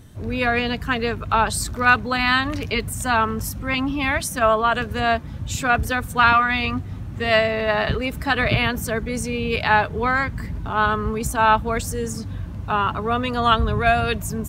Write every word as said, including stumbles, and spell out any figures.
We are in a kind of uh, scrub land. It's um, spring here, so a lot of the shrubs are flowering. The leafcutter ants are busy at work. Um, we saw horses uh, roaming along the roads and